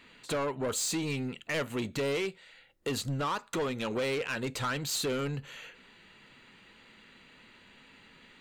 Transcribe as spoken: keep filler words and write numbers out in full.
we're seeing every day is not going away anytime soon.